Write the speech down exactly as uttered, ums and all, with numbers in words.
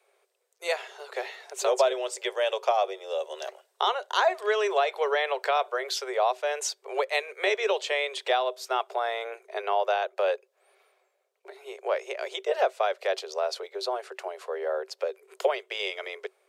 Yeah, okay. That Nobody good. wants to give Randall Cobb any love on that one. Honest, I really like what Randall Cobb brings to the offense, and maybe it'll change. Gallup's not playing and all that, but he, what, he, he did have five catches last week. It was only for twenty-four yards, but point being, I mean, but